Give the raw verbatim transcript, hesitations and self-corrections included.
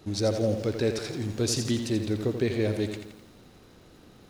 nous avons peut-être une possibilité de coopérer avec